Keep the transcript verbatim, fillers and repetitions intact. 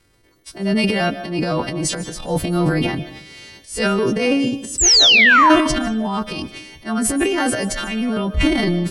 And then they get up and they go and they start this whole thing over again. So they spend a lot of time walking. And when somebody has a tiny little pin